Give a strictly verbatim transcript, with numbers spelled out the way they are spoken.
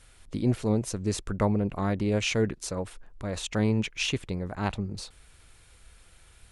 The influence of this predominant idea showed itself by a strange shifting of atoms.